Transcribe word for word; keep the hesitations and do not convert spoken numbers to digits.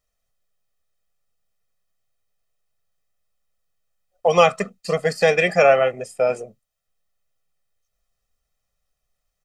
Onu artık profesyonellerin karar vermesi lazım.